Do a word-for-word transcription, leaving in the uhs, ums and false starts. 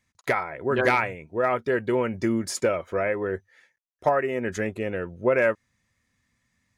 guy. We're yeah. guying. We're out there doing dude stuff, right? We're partying or drinking or whatever.